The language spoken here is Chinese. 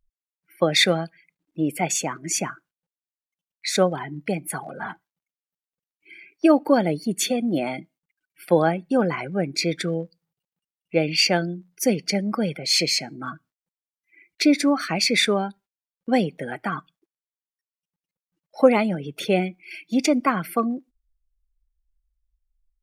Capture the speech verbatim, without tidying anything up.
佛说：“你再想想。”说完便走了。又过了一千年，佛又来问蜘蛛：“人生最珍贵的是什么？”蜘蛛还是说：“未得到。”忽然有一天，一阵大风